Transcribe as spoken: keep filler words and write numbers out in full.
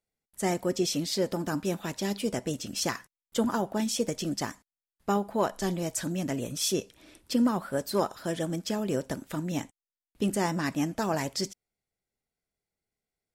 在国际形势动荡变化加剧的背景下，中澳关系的进展，包括战略层面的联系、经贸合作和人文交流等方面，并在马年到来之际